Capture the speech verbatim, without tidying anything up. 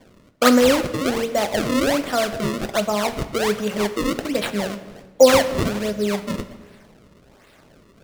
or may it be that a deeper intelligence evolved through behavior conditioning or through resilience.